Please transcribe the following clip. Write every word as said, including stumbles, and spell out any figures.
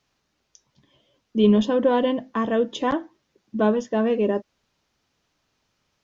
Dinosauroaren arrautsa babes gabe geratu da.